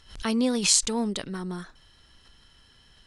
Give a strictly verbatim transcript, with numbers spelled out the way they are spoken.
I nearly stormed at Mama.